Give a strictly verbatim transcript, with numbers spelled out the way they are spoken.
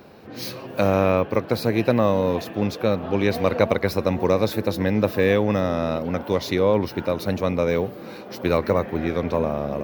Uh, però acte seguit, en els punts que et volies marcar per aquesta temporada, has fet esment de fer una, una actuació a l'Hospital Sant Joan de Déu, hospital que va acollir doncs, a la, a la